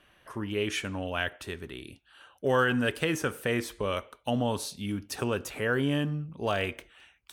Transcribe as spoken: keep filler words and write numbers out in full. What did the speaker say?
recreational activity, or in the case of Facebook, almost utilitarian, like